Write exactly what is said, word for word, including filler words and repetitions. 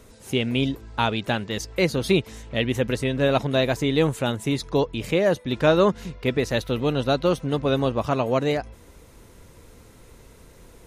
cien mil habitantes. Eso sí, el vicepresidente de la Junta de Castilla y León, Francisco Igea, ha explicado que pese a estos buenos datos no podemos bajar la guardia